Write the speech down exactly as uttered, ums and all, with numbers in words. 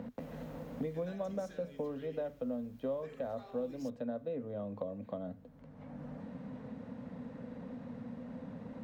می‌گوییم آن بخش از پروژه در فلان جا که افراد متنوعی روی آن کار می‌کنند.